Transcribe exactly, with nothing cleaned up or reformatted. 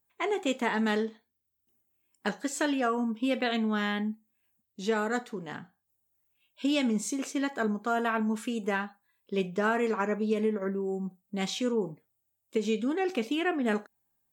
أنا تيتا أمل. القصة اليوم هي بعنوان جارتنا. هي من سلسلة المطالعة المفيدة للدار العربية للعلوم ناشرون. تجدون الكثير من